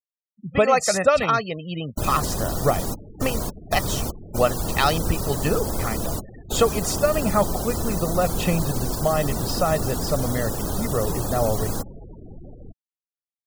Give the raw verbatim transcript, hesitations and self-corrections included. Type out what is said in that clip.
but it's like an stunning. Italian eating pasta. Right. I mean, that's what Italian people do, kind of. So it's stunning how quickly the left changes its mind and decides that some American hero is now already